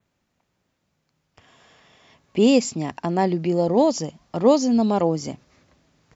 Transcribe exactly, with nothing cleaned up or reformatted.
песня она любила розы розы на морозе